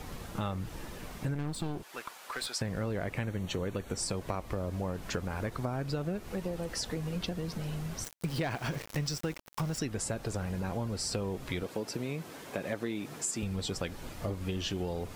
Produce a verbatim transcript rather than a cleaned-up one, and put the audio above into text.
Um, and then I also, like Chris was saying earlier, I kind of enjoyed like the soap opera, more dramatic vibes of it. Where they're like screaming each other's names. Yeah, and just like, honestly, the set design in that one was so beautiful to me that every scene was just like a visual